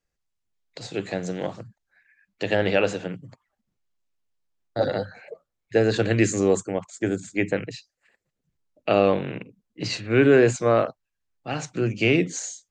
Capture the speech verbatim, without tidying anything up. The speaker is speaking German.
Das würde keinen Sinn machen. Der kann ja nicht alles erfinden. Äh, der hat ja schon Handys und sowas gemacht. Das geht, das geht ja nicht. Ähm, ich würde jetzt mal. War das Bill Gates?